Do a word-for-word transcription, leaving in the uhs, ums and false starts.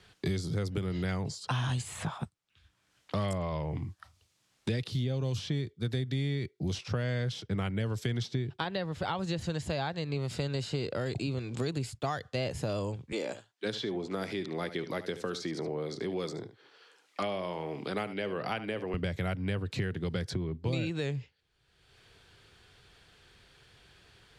is has been announced. I saw. Um, that Kyoto shit that they did was trash, and I never finished it. I never. I was just finna say I didn't even finish it or even really start that. So yeah, that shit was not hitting like it like that first season was. It wasn't. Um, and I never, I never went back, and I never cared to go back to it. But me either.